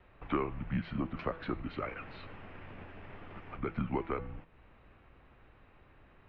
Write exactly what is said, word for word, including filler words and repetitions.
turn the pieces of the facts and the science. And that is what I'm